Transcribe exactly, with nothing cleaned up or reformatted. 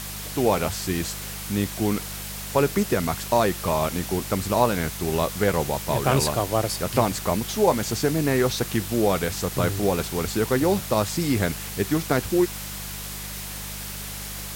tuoda siis niin kuin paljon pitemmäksi aikaa niin kuin tämmöisellä alennetulla verovapaudella. Ja Tanskaan varsinkin. Ja Tanskaan, mutta Suomessa se menee jossakin vuodessa tai mm. puolessa vuodessa, joka johtaa siihen, että just näitä hui-